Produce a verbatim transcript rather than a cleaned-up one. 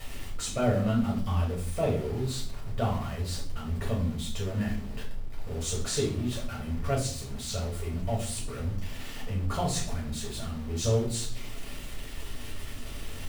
Experiment and either fails, dies and comes to an end, or succeeds and impresses himself in offspring, in consequences and results,